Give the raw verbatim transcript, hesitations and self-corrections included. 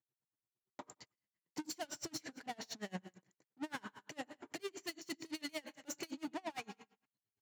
Ты чё, сучка крашеная? На, тридцать четыре лет, последний бой!